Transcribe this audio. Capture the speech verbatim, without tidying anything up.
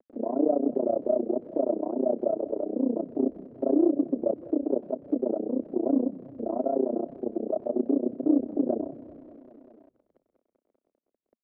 ಮಾಯಾವಿಗಳಾದ ಎತ್ತರ ಮಾಯಾಜಾಲಗಳನ್ನು ಮತ್ತು ಪ್ರಯೋಗಿಸಿದ ಕ್ಷುದ್ರ ಶಕ್ತಿಗಳನ್ನು ಶಿವನು ನಾರಾಯಣಾಸ್ತ್ರದಿಂದ ಹರಿದು ವಿಜೃಂಭಿಸಿದನು.